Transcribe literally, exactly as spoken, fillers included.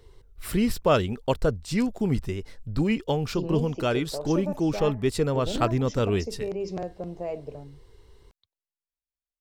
Free sparring অর্থাৎ জিউ kumite দুই অংশগ্রহণকারীর scoring কৌশল বেছে নেওয়ার স্বাধীনতা রয়েছে।